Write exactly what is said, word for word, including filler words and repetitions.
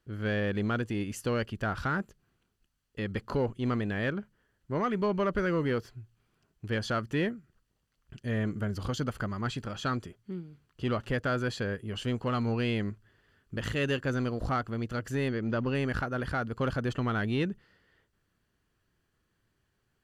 ולימדתי היסטוריה כיתה אחת, בקו עם המנהל, והוא אמר לי, בוא, בוא לפדגוגיות. וישבתי, ואני זוכר שדווקא ממש התרשמתי. Mm. כאילו הקטע הזה שיושבים כל המורים בחדר כזה מרוחק, ומתרכזים, ומדברים אחד על אחד, וכל אחד יש לו מה להגיד.